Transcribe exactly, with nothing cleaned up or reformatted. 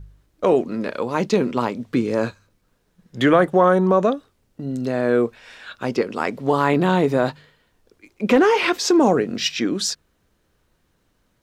Oh, no, I don't like beer. Do you like wine, Mother? No, I don't like wine either. Can I have some orange juice?